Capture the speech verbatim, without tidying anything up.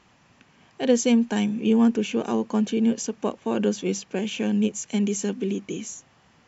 at the same time we want to show our continued support for those with special needs and disabilities